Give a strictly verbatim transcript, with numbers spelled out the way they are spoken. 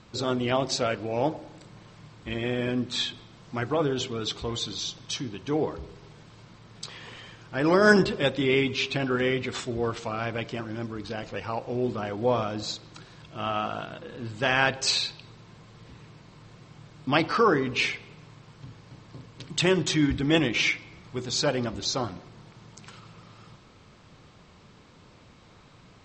was on the outside wall, and my brother's was closest to the door. I learned at the age, tender age of four or five, I can't remember exactly how old I was, uh, that my courage tend to diminish with the setting of the sun.